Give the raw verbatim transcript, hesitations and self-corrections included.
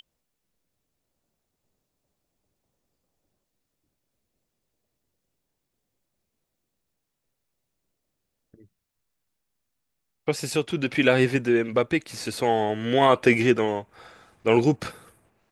Je pense que c'est surtout depuis l'arrivée de Mbappé qu'ils se sont moins intégrés dans, dans le groupe.